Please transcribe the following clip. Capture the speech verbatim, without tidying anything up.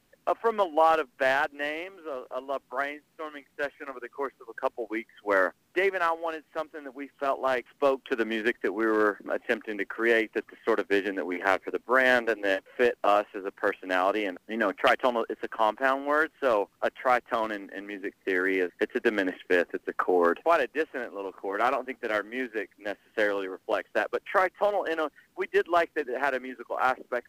Uh, from a lot of bad names, a, a lot of brainstorming session over the course of a couple weeks where Dave and I wanted something that we felt like spoke to the music that we were attempting to create, that the sort of vision that we had for the brand, and that fit us as a personality. And, you know, tritone, it's a compound word, so a tritone in, in music theory is it's a diminished fifth, it's a chord, quite a dissonant little chord. I don't think that our music necessarily reflects that, but tritonal, you know, we did like that it had a musical aspect,